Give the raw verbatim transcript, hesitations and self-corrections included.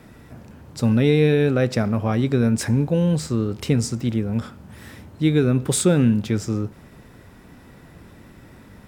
总的来讲的话，一个人成功是天时地利人和，一个人不顺就是